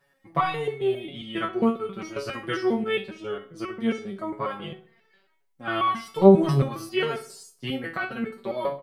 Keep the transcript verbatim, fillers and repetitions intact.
компаниями и работают уже за рубежом на эти же зарубежные компании. Что можно вот сделать с теми кадрами, кто